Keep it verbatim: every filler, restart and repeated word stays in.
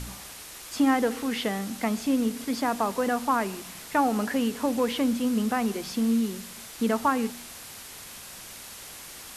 亲爱的父神，感谢你赐下宝贵的话语，让我们可以透过圣经明白你的心意。你的话语